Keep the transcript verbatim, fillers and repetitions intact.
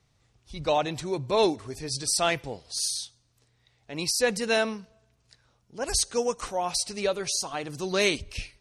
he got into a boat with his disciples, and he said to them, "Let us go across to the other side of the lake."